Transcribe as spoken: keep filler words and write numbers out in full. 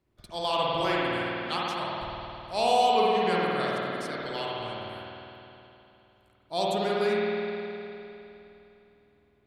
A lot of blame in there, not Trump. All of you Democrats can accept a lot of blame in there. Ultimately,